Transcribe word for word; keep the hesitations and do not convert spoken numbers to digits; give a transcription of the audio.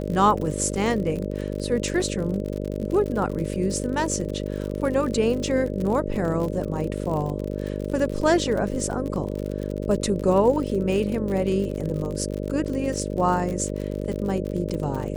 Notwithstanding, Sir Tristram would not refuse the message, for no danger nor peril that might fall, for the pleasure of his uncle. But to go he made him ready in the most goodliest wise that might be devised.